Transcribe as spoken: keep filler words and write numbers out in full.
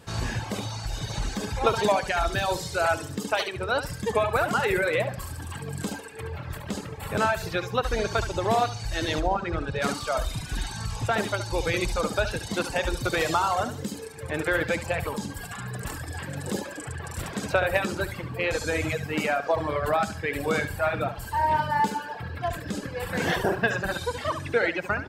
Looks like uh, Mel's uh, taking to this quite well. No, you really have. You know, she's just lifting the fish with the rod and then winding on the downstroke. Same principle for any sort of fish, it just happens to be a marlin and very big tackles. So how does it compare to being at the uh, bottom of a ruck being worked over? Uh, doesn't seem to be very different. Very different.